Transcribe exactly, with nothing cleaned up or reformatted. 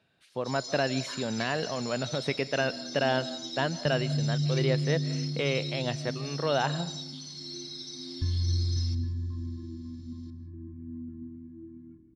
forma tradicional, o bueno, no sé qué tra tra tan tradicional podría ser, eh, en hacerlo en rodajas.